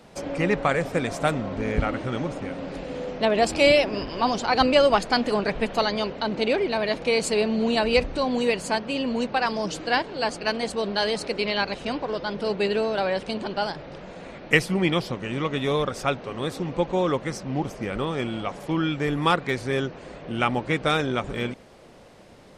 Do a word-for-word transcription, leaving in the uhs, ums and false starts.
¿Qué le parece el stand de la región de Murcia? La verdad es que, vamos, ha cambiado bastante con respecto al año anterior y la verdad es que se ve muy abierto, muy versátil, muy para mostrar las grandes bondades que tiene la región. Por lo tanto, Pedro, la verdad es que encantada. Es luminoso, que es lo que yo resalto, ¿no? Es un poco lo que es Murcia, ¿no? El azul del mar, que es el, la moqueta, el, el